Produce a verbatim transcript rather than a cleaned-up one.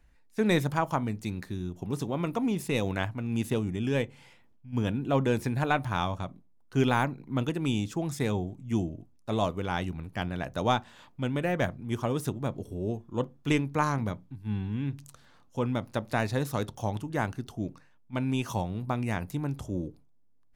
ซึ่งในสภาพความเป็นจริงคือผมรู้สึกว่ามันก็มีเซลล์นะมันมีเซลล์อยู่เรื่อยๆเหมือนเราเดินเซ็นทรัลลาดพร้าวครับคือร้านมันก็จะมีช่วงเซลล์อยู่ตลอดเวลาอยู่เหมือนกันนั่นแหละแต่ว่ามันไม่ได้แบบมีความรู้สึกว่าแบบโอ้โหรถเปลี่ยงปล้างแบบหืมคนแบบจับจ่ายใช้สอยของทุกอย่างคือถูกมันมีของบางอย่างที่มันถูก